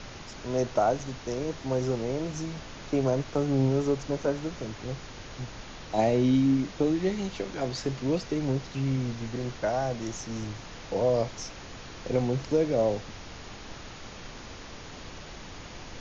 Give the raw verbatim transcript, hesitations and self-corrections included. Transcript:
metade do tempo, mais ou menos, e queimando com as meninas outras metade do tempo, né? Aí todo dia a gente jogava, eu sempre gostei muito de, de brincar desses esportes, era muito legal.